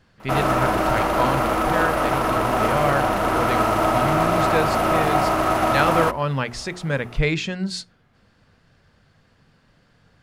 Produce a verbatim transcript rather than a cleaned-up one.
If you didn't have a tight bond with a parent, they don't know who they are, or they were abused as kids. Now they're on like six medications.